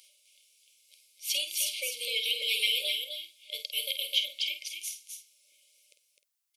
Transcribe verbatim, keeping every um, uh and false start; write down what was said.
Scenes from the Ramayana and other ancient texts.